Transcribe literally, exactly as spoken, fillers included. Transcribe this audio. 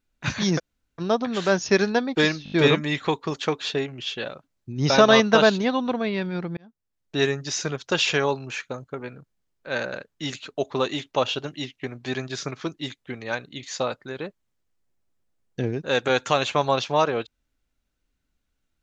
Bir insan- Anladın mı? Ben serinlemek Benim benim istiyorum. ilkokul çok şeymiş ya. Ben Nisan ayında hatta ben ş- niye dondurma yiyemiyorum ya? birinci sınıfta şey olmuş kanka benim. Ee, ilk okula ilk başladım ilk günü. Birinci sınıfın ilk günü yani ilk saatleri. Evet. Ee, böyle tanışma manışma var ya.